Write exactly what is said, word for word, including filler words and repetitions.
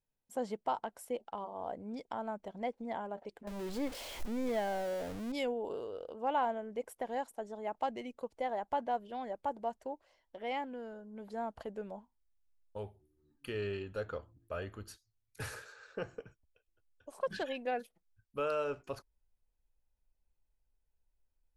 Ça, j'ai pas accès à ni à l'internet, ni à la technologie, ni, euh, ni au euh, voilà à l'extérieur, c'est-à-dire il n'y a pas d'hélicoptère, il n'y a pas d'avion, il n'y a pas de bateau, rien ne, ne vient près de moi. Ok, d'accord. Bah écoute. Pourquoi tu rigoles? Bah parce